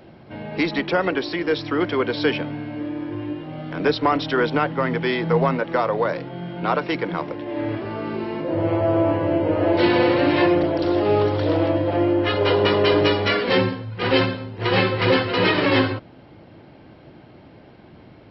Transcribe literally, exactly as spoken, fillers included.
He's determined to see this through to a decision. And this monster is not going to be the one that got away. Not if he can help it.